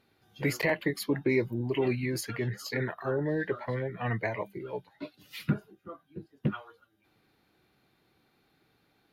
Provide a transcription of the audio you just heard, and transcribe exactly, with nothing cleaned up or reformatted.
These tactics would be of little use against an armoured opponent on a battlefield.